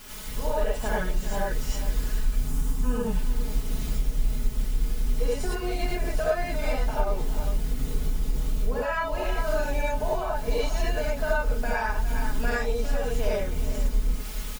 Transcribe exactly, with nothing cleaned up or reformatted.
Oh, that stomach hurts. Hmm. It's too many different stories being told. When I went to the airport, it should have been covered by my insurance carrier.